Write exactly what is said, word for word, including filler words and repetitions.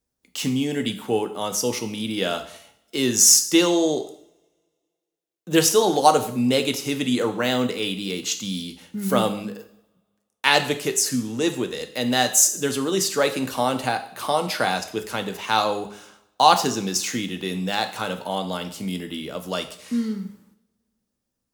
community quote on social media is still, there's still a lot of negativity around A D H D mm-hmm. from advocates who live with it. And that's, there's a really striking contact, contrast with kind of how autism is treated in that kind of online community of like, mm.